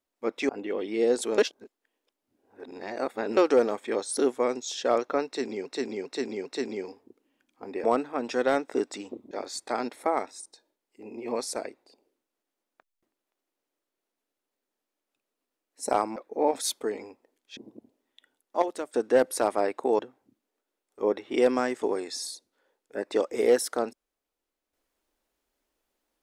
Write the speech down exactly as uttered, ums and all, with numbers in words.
but you and your years will push the nerve, and children of your servants shall continue, continue, continue, continue, and the one hundred and thirty shall stand fast in your sight. Some offspring, out of the depths have I called. Lord, hear my voice. Let your ears con